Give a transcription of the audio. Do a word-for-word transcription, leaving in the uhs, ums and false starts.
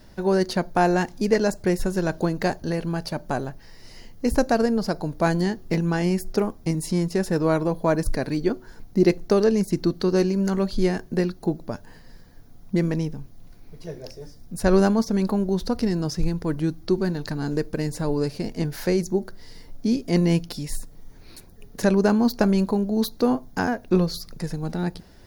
lago de Chapala y de las presas de la cuenca Lerma-Chapala. Esta tarde nos acompaña el maestro en ciencias Eduardo Juárez Carrillo, director del Instituto de Limnología del CUCBA. Bienvenido. Muchas gracias. Saludamos también con gusto a quienes nos siguen por YouTube, en el canal de Prensa U D G, en Facebook y en X. Saludamos también con gusto a los que se encuentran aquí